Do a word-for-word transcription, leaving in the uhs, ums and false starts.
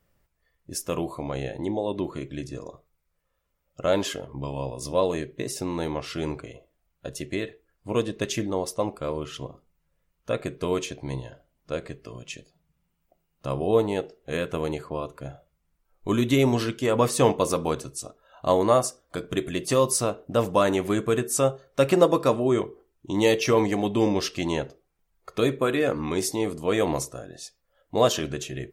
И старуха моя не молодухой глядела. Раньше, бывало, звал ее песенной машинкой, а теперь вроде точильного станка вышла. Так и точит меня, так и точит. Того нет, этого нехватка. У людей мужики обо всем позаботятся, а у нас, как приплетется, да в бане выпарится, так и на боковую, и ни о чем ему думушки нет. К той поре мы с ней вдвоем остались. Младших дочерей